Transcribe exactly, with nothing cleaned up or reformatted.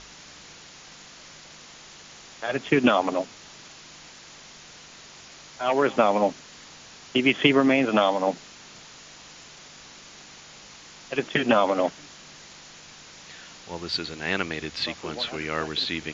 Attitude nominal. Power is nominal. P V C remains nominal. Attitude nominal. Well, this is an animated sequence. We are receiving